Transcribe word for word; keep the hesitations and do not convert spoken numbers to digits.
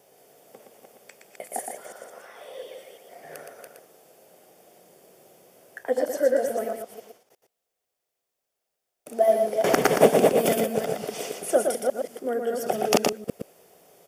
I just heard this like leg and so we're just gonna